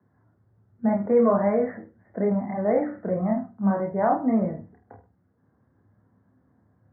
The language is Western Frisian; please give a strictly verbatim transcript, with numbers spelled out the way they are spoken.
Men kin wol heech springe en leech springe, mar it jout neat.